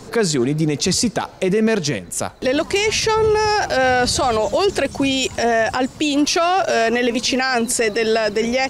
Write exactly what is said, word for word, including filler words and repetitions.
occasioni di necessità ed emergenza. Le location eh, sono oltre qui eh, al Pincio, eh, nelle vicinanze del, degli ex